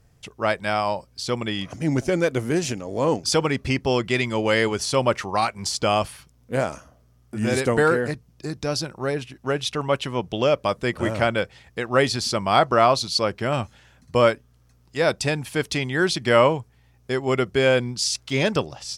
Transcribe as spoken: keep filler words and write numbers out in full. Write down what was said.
right now. So many. I mean, within that division alone, so many people getting away with so much rotten stuff. Yeah, you that just it, don't bear, care. It, it doesn't reg- register much of a blip. I think we uh. kind of it raises some eyebrows. It's like, oh, but yeah, ten, fifteen years ago, it would have been scandalous